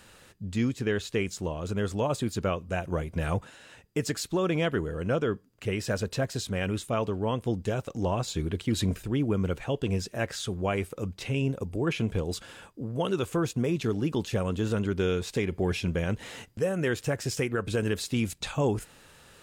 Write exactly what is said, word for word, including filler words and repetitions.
due to their state's laws, and there's lawsuits about that right now. It's exploding everywhere. Another case has a Texas man who's filed a wrongful death lawsuit accusing three women of helping his ex-wife obtain abortion pills, one of the first major legal challenges under the state abortion ban. Then there's Texas State Representative Steve Toth.